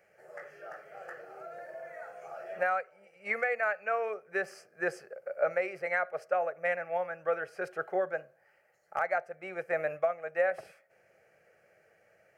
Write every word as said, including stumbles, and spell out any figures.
Now, you may not know this, this amazing apostolic man and woman, Brother Sister Corbin. I got to be with them in Bangladesh.